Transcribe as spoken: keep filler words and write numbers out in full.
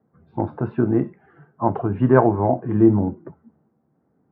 sont stationnés entre Villers-Auvent et Laimont.